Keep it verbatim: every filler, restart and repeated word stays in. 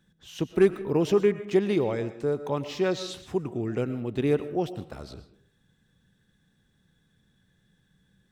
سپرِگ roasted chilli آئیل تہٕ conscious food golden مٔدریر اوس نہٕ تازٕ۔